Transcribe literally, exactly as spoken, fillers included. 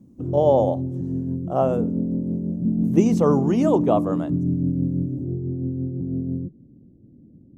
all. Uh, these are real government.